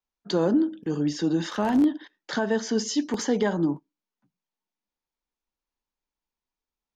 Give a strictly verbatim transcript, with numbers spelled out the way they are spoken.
L'automne, le ruisseau de Fragnes traverse aussi Poursay-Garneau.